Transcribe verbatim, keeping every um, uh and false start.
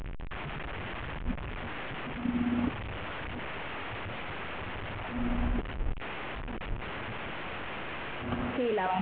Sí, la